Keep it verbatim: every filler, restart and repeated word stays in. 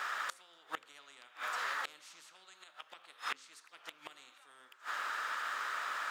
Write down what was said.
full regalia, and she's holding a bucket and she's collecting money for